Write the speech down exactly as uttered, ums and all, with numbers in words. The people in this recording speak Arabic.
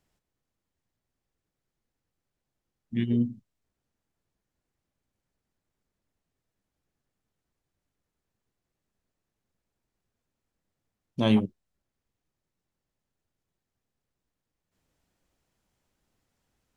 مم. ايوه.